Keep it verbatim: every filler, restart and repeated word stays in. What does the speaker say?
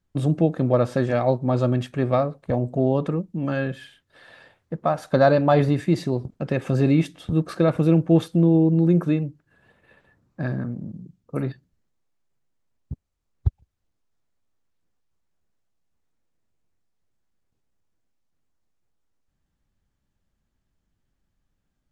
um pouco, embora seja algo mais ou menos privado, que é um com o outro, mas epá, se calhar é mais difícil até fazer isto do que se calhar fazer um post no, no LinkedIn. Ahm, por isso.